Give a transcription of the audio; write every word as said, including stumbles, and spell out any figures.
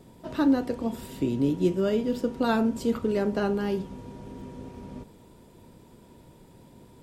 Panad y goffi neu di ddweud wrth y plant i chwilio amdanau?